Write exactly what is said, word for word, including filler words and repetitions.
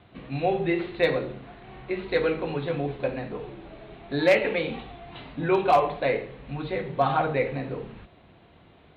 Move this table, इस table को मुझे मूव करने दो। लेट मी लुक आउटसाइड, मुझे बाहर देखने दो।